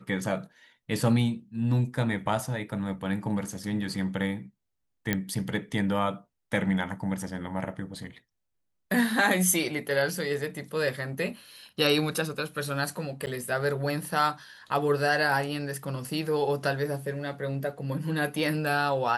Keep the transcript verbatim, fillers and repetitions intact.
Porque, o sea, eso a mí nunca me pasa y cuando me ponen en conversación yo siempre, te- siempre tiendo a terminar la conversación lo más rápido posible. Ay, sí, literal, soy ese tipo de gente. Y hay muchas otras personas como que les da vergüenza abordar a alguien desconocido o tal vez hacer una pregunta como en una tienda o